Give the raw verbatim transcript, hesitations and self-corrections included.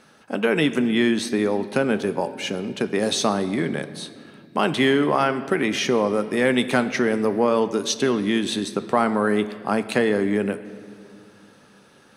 And don't even use the alternative option to the S I units. Mind you, I'm pretty sure that the only country in the world that still uses the primary I C A O unit